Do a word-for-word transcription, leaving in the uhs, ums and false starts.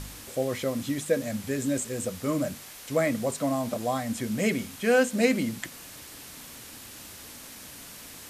Fuller Show in Houston, and business is a booming. Dwayne, what's going on with the Lions, who maybe, just maybe,